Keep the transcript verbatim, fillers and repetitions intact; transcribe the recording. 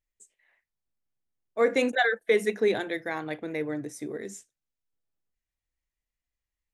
Or things that are physically underground, like when they were in the sewers.